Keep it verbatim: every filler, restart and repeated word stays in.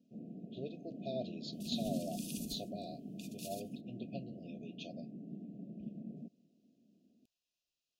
Political parties in Sarawak and Sabah evolved independently of each other.